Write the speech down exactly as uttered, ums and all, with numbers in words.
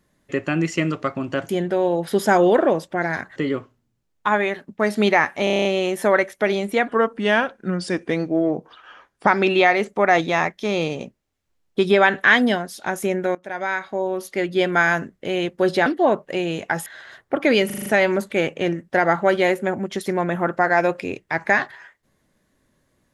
Te están diciendo para contarte Haciendo sus ahorros para... yo. A ver, pues mira, eh, sobre experiencia propia, no sé, tengo familiares por allá que, que llevan años haciendo trabajos, que llevan eh, pues ya tiempo, eh, as- porque bien sabemos que el trabajo allá es me- muchísimo mejor pagado que acá.